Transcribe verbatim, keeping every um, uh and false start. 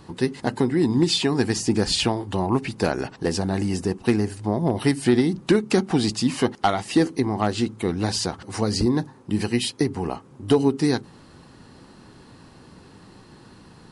a conduit une mission d'investigation dans l'hôpital. Les analyses des prélèvements ont révélé deux cas positifs à la fièvre hémorragique Lassa, voisine du virus Ebola. Dorothée